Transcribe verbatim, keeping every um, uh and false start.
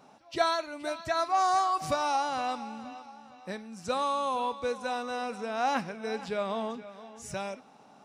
گرم توافم امضا بزن از اهل جهان سر